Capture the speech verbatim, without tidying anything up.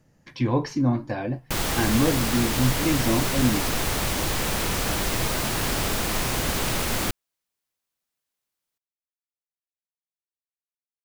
Culture occidentale, un mode de vie plaisant aimé.